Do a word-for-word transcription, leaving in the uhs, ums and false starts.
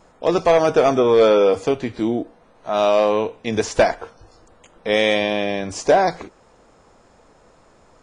All the parameters under uh, thirty-two are in the stack. And stack